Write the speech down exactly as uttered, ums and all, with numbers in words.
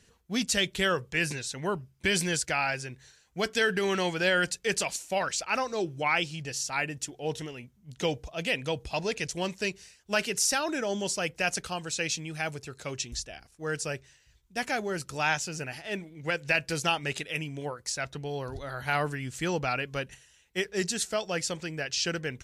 we take care of business, and we're business guys, and what they're doing over there, it's it's a farce. I don't know why he decided to ultimately go, again, go public. It's one thing. Like, it sounded almost like that's a conversation you have with your coaching staff, where it's like, that guy wears glasses, and a, and that does not make it any more acceptable or, or however you feel about it. But it, it just felt like something that should have been